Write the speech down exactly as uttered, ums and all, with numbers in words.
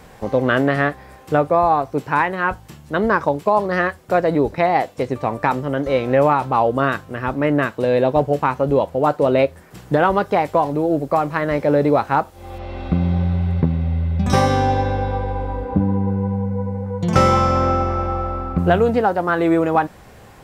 ของตรงนั้นนะฮะแล้วก็สุดท้ายนะครับน้ำหนักของกล้องนะฮะก็จะอยู่แค่เจ็ดสิบสองกรัมเท่านั้นเองเรียกว่าเบามากนะครับไม่หนักเลยแล้วก็พกพาสะดวกเพราะว่าตัวเล็กเดี๋ยวเรามาแกะกล่องดูอุปกรณ์ภายในกันเลยดีกว่าครับและรุ่นที่เราจะมารีวิวในวัน